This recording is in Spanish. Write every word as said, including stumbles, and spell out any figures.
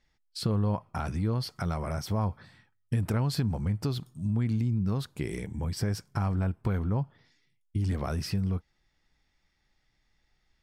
Solo a Dios alabarás. Wow. Entramos en momentos muy lindos que Moisés habla al pueblo y le va diciendo